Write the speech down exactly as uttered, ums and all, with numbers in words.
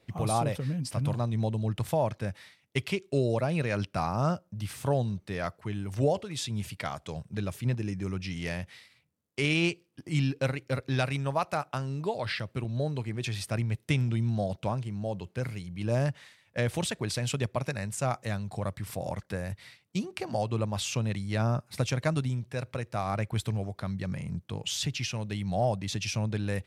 bipolare sta no. tornando in modo molto forte, e che ora in realtà, di fronte a quel vuoto di significato della fine delle ideologie e il, la rinnovata angoscia per un mondo che invece si sta rimettendo in moto anche in modo terribile, eh, forse quel senso di appartenenza è ancora più forte. In che modo la massoneria sta cercando di interpretare questo nuovo cambiamento? Se ci sono dei modi, se ci sono delle